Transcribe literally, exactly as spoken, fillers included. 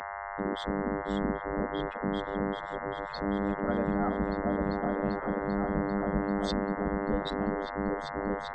Try that now. Try that. Try that. Try that. Try that. Try that.